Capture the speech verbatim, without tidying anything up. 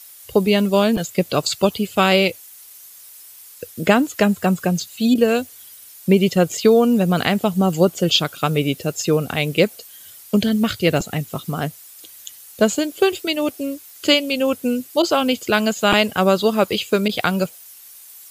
probieren wollen. Es gibt auf Spotify ganz, ganz, ganz, ganz viele Meditationen, wenn man einfach mal Wurzelchakra-Meditation eingibt. Und dann macht ihr das einfach mal. Das sind fünf Minuten, zehn Minuten, muss auch nichts Langes sein, aber so habe ich für mich angefangen,